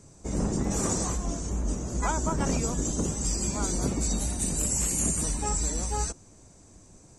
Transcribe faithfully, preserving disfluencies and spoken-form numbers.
Ah, Pak Karyo. Mana?